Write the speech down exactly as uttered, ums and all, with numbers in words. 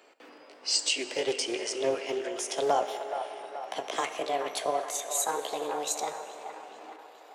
Stupidity is no hindrance to love. Per pacida retorts, sampling an oyster.